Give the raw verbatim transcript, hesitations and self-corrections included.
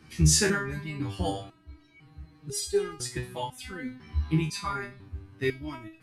Consider making a hole. The stones could fall through any time they wanted.